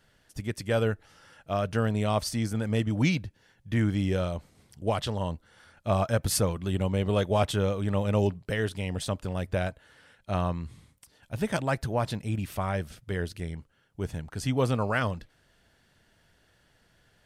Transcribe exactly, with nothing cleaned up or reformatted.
to get together uh, during the off season, that maybe we'd do the uh, watch along uh, episode. You know, maybe like watch a you know an old Bears game or something like that. Um, I think I'd like to watch an eighty-five Bears game with him because he wasn't around.